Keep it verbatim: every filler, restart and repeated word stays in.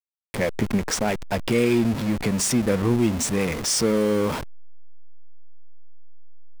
uh, picnic site. Again, you can see the ruins there. So